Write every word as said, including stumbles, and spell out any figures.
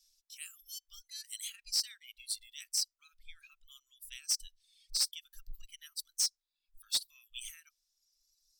Cowabunga and happy Saturday, dudes and dudettes. Rob here, hopping on real fast to just give a couple quick announcements. First of all, we had